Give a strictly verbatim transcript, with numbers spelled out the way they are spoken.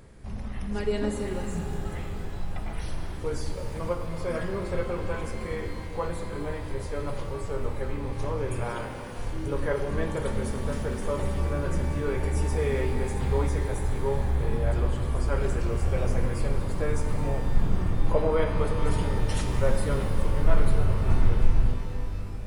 Mariana Selvas. Pues, no, no sé, a mí me gustaría preguntarles que, cuál es su primera impresión a propósito de lo que vimos, ¿no? De la, lo que argumenta el representante del Estado mexicano en el sentido de que sí se investigó y se castigó eh, a los responsables de, los, de las agresiones. ¿Ustedes cómo, cómo ven pues, pues su, su reacción, su primera reacción?